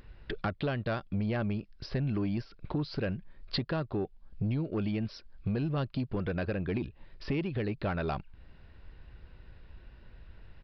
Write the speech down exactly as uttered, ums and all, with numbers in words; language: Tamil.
Atlanta, Miami, send Lewis, கூஸ்ரன், Chicago, new Orleans, Milwaukee போன்ற நகரங்களில் சேரிகளை காணலாம்.